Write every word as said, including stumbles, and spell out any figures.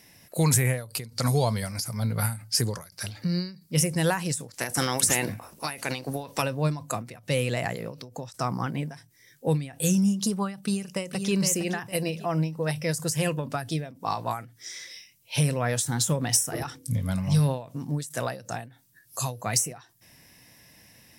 kun siihen ei ole kiinnittänyt huomioon, niin se on mennyt vähän sivuraiteille. Mm. Ja sitten ne lähisuhteet on usein aika niin kuin vo- paljon voimakkaampia peilejä ja joutuu kohtaamaan niitä omia ei niin kivoja piirteitäkin Piirteitä, siinä. Niin on niin kuin ehkä joskus helpompaa kivempaa vaan heilua jossain somessa ja joo, muistella jotain kaukaisia